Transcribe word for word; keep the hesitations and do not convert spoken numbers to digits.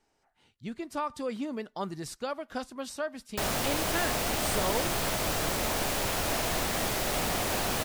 You can talk to a human on the Discover customer service team anytime. So